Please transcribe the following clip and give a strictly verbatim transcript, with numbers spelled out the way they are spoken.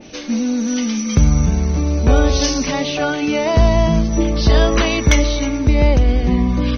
嗯，我睁开双眼，想你在身边，